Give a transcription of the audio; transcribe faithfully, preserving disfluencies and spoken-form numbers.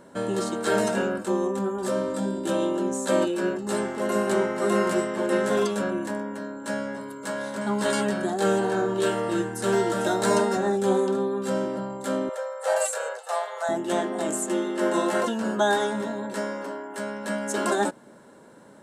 di situ pun isimu pupuk-pupuk. And when you're gone, I'll make you do it all again. That's it, oh my God, I see you walking by.